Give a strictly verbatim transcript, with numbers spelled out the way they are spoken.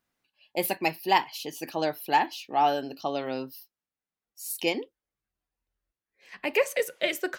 It's like my flesh. It's the color of flesh rather than the color of skin. I guess it's it's the